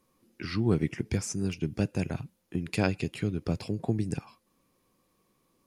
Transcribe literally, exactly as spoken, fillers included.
Joue avec le personnage de Batala, une caricature de patron comminard.